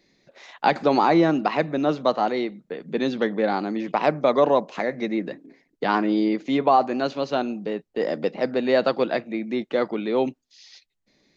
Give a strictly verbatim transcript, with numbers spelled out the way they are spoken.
اكل معين بحب ان اثبت عليه ب- بنسبه كبيره. انا مش بحب اجرب حاجات جديده. يعني في بعض الناس مثلا بت... بتحب اللي هي تاكل اكل جديد كده كل يوم.